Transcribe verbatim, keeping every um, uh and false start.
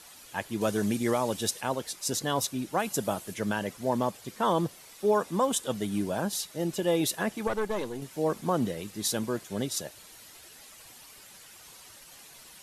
AccuWeather meteorologist Alex Sosnowski writes about the dramatic warm-up to come for most of the U S in today's AccuWeather Daily for Monday, December twenty-sixth.